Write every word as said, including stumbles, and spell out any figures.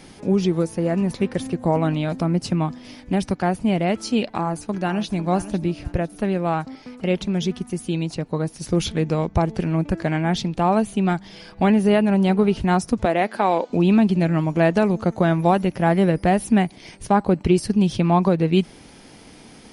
uživo sa jedne slikarske kolonije. O tome ćemo nešto kasnije reći, a svog današnjeg gosta bih predstavila rečima Žikice Simića, koga ste slušali do par trenutaka na našim talasima. On je za jedan od njegovih nastupa rekao u imaginarnom ogledalu kako kojem vode kraljeve pesme, svako od prisutnih je mogao da vidi